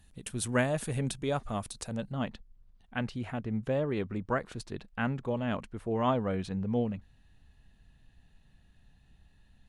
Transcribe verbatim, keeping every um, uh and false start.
It was rare for him to be up after ten at night, and he had invariably breakfasted and gone out before I rose in the morning.